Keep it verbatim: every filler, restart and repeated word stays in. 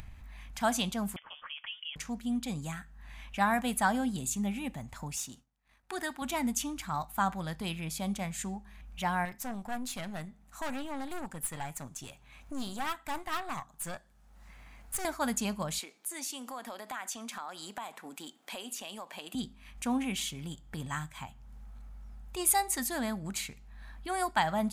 朝鲜政府出兵镇压，然而被早有野心的日本偷袭，不得不战的清朝发布了对日宣战书。然而纵观全文，后人用了六个字来总结：你呀敢打老子！最后的结果是，自信过头的大清朝一败涂地，赔钱又赔地，中日实力被拉开。第三次最为无耻，拥有百万